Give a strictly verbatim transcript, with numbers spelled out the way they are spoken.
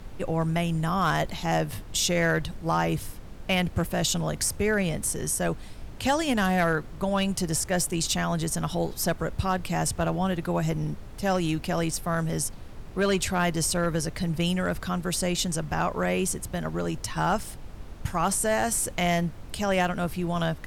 or may not have shared life and professional experiences. So Kelly and I are going to discuss these challenges in a whole separate podcast, but I wanted to go ahead and tell you Kelly's firm has really tried to serve as a convener of conversations about race. It's been a really tough process, and Kelly, I don't know if you want to